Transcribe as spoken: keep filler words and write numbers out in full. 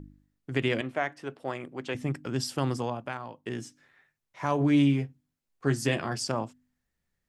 video. In fact, to the point, which I think this film is a lot about, is how we present ourselves.